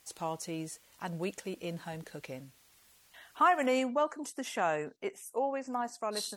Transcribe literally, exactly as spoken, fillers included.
parties and weekly in-home cooking. Hi Renee, welcome to the show. It's always nice for our listeners